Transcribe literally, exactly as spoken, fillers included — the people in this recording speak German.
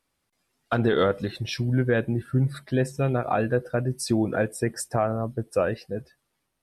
An der örtlichen Schule werden die Fünftklässler nach alter Tradition als Sextaner bezeichnet.